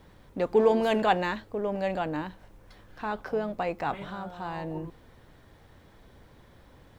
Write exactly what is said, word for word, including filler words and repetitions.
เดี๋ยวกูรวมเงินก่อนนะกูรวมเงินก่อนนะค่าเครื่องไปกลับ ห้าพัน